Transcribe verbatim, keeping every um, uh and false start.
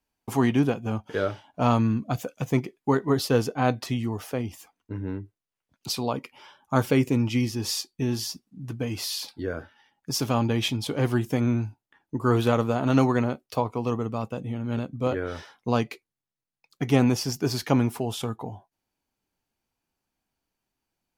Before you do that, though, yeah, um, I, th- I think where, where it says "add to your faith," mm-hmm. so like our faith in Jesus is the base. Yeah, it's the foundation. So everything grows out of that. And I know we're going to talk a little bit about that here in a minute. But yeah. like again, this is this is coming full circle.